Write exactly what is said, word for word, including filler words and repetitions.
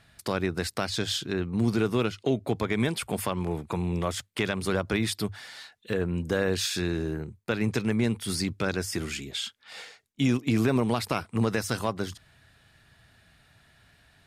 história das taxas moderadoras ou copagamentos, conforme como nós queiramos olhar para isto, das, para internamentos e para cirurgias. E, e lembro-me, lá está, numa dessas rodas